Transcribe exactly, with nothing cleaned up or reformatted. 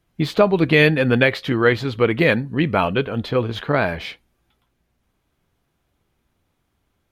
He stumbled again in the next two races, but again rebounded until his crash.